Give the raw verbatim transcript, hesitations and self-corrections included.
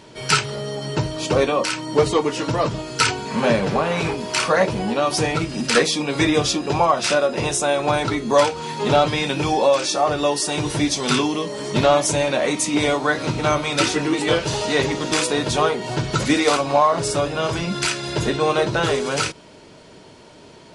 Straight up. What's up with your brother? Man, Wayne cracking, you know what I'm saying? He, they shooting a video shoot tomorrow. Shout out to Insane Wayne, big bro. You know what I mean? The new uh, Charlotte Low single featuring Luda. You know what I'm saying? The A T L record, you know what I mean? They produced that. Yeah, he produced that joint video tomorrow. So, you know what I mean? They doing that thing, man.